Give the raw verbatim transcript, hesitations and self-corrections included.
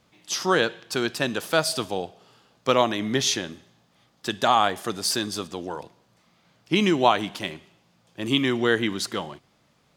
trip to attend a festival, but on a mission to die for the sins of the world. He knew why he came, and he knew where he was going.